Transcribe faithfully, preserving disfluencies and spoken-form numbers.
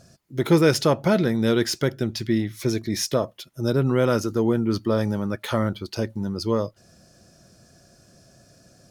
because they stopped paddling, they would expect them to be physically stopped. And they didn't realize that the wind was blowing them and the current was taking them as well.